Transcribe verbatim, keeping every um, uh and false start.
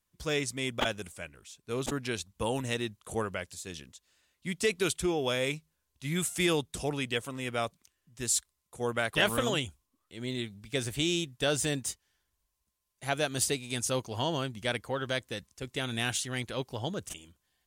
plays made by the defenders. Those were just boneheaded quarterback decisions. You take those two away, do you feel totally differently about this quarterback? Definitely. Room? I mean, because if he doesn't have that mistake against Oklahoma, you got a quarterback that took down a nationally ranked Oklahoma team.